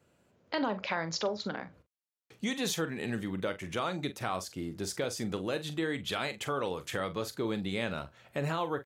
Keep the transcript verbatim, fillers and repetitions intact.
And I'm Karen Stolzno. You just heard an interview with Doctor John Gutowski discussing the legendary giant turtle of Churubusco, Indiana, and how